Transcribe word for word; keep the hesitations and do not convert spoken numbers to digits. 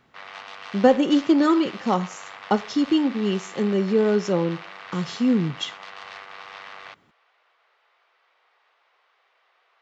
But the economic costs of keeping Greece in the Eurozone are huge.